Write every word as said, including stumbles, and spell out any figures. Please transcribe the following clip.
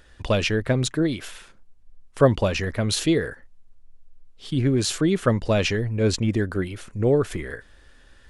pleasure comes grief. From pleasure comes fear. He who is free from pleasure knows neither grief nor fear.